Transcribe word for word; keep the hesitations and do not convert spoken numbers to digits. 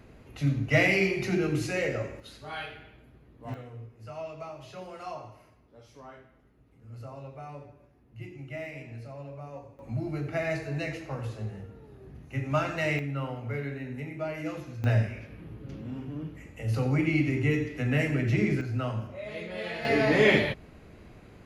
to gain to themselves. Right. Right. You know, it's all about showing off. That's right. You know, it's all about getting gain. It's all about moving past the next person and getting my name known better than anybody else's name. Mm-hmm. And so we need to get the name of Jesus known. Amen. Amen.